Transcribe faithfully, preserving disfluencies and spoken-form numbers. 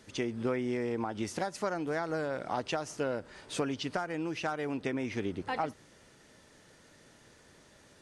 Cei doi magistrați, fără îndoială, această solicitare nu și are un temei juridic.